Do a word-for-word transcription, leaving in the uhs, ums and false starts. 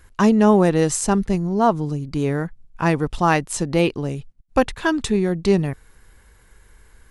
"I know it is something lovely, dear," I replied sedately, "but come to your dinner."